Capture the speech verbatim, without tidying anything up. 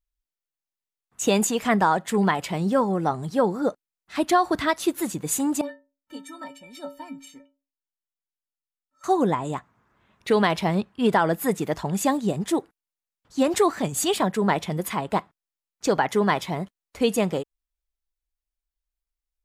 前妻看到朱买臣又冷又饿，还招呼他去自己的新家给朱买臣热饭吃。后来呀，朱买臣遇到了自己的同乡严柱，严柱很欣赏朱买臣的才干，就把朱买臣推荐给